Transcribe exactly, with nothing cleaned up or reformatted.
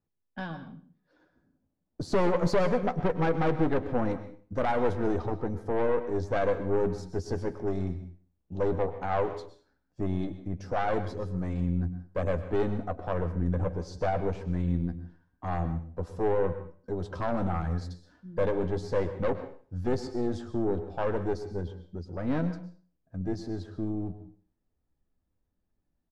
Um, so, so I think my, my, my bigger point that I was really hoping for is that it would specifically label out the, the tribes of Maine that have been a part of Maine, that helped establish Maine um, before it was colonized, mm-hmm. that it would just say, nope, this is who was part of this, this, this land, and this is who